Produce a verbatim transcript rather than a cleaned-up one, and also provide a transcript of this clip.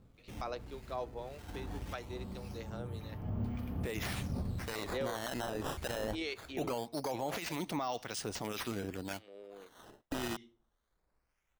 Que fala que o Galvão fez o pai dele ter um derrame, né? Fez. Entendeu? Não, não, é... e, e o, Gal, o Galvão e... fez muito mal pra seleção brasileira, né?